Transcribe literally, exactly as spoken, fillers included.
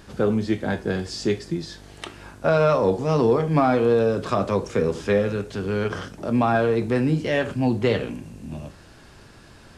Veel muziek uit de zestig's? Uh, ook wel hoor, maar uh, het gaat ook veel verder terug. Uh, maar ik ben niet erg modern.